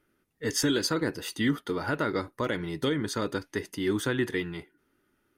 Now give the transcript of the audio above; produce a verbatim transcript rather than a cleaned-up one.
Et selle sagedasti juhtuva hädaga paremini toime saada, tehti jõusaalitrenni.